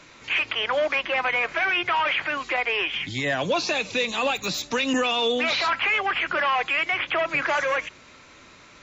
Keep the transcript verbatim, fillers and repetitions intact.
chicken all together. They're very nice food, that is. Yeah, what's that thing? I like the spring rolls. Yes, I'll tell you what's a good idea. Next time you go to a